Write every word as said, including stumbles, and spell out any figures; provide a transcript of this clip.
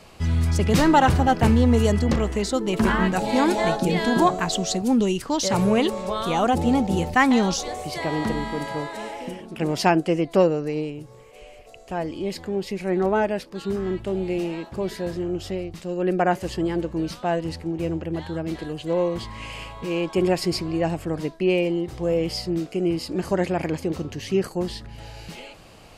Se quedó embarazada también mediante un proceso de fecundación de quien tuvo a su segundo hijo, Samuel, que ahora tiene diez años. Físicamente me encuentro rebosante de todo, de tal, y es como si renovaras pues un montón de cosas, no sé, todo el embarazo soñando con mis padres que murieron prematuramente los dos, eh, tienes la sensibilidad a flor de piel, pues tienes, mejoras la relación con tus hijos.